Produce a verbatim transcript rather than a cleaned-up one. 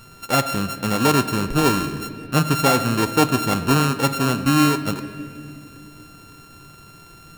absence in a letter to employees, emphasizing their focus on bringing excellent beer and